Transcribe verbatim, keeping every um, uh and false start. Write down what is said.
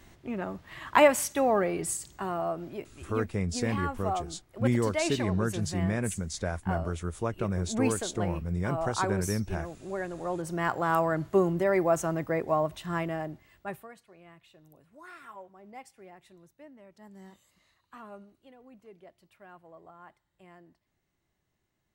You know, I have stories. Um, you, Hurricane you, you Sandy have, approaches. Um, New York City emergency events, management staff members uh, reflect on the historic recently, storm and the unprecedented uh, was, impact. You know, where in the world is Matt Lauer? And boom, there he was on the Great Wall of China. And my first reaction was, wow. My next reaction was, been there, done that. Um, you know, we did get to travel a lot. And